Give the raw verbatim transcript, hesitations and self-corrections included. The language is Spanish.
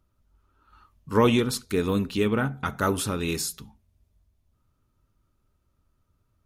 Rogers quedó en quiebra a causa de esto.